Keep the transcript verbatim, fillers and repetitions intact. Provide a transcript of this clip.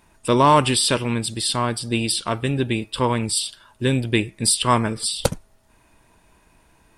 The largest settlements besides these are Vindeby, Torrens, Lundby and Stramels.